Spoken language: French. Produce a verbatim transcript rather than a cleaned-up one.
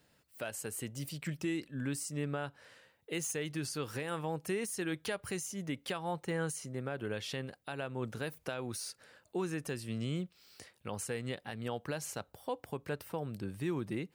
Face à ces difficultés, le cinéma essaye de se réinventer. C'est le cas précis des quarante et un cinémas de la chaîne Alamo Drafthouse aux États-Unis. L'enseigne a mis en place sa propre plateforme de V O D